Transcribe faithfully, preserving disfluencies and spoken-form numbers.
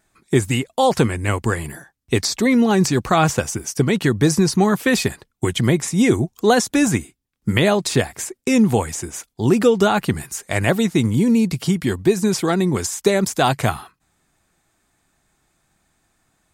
is the ultimate no-brainer. It streamlines your processes to make your business more efficient, which makes you less busy. Mail checks, invoices, legal documents, and everything you need to keep your business running with Stamps dot com.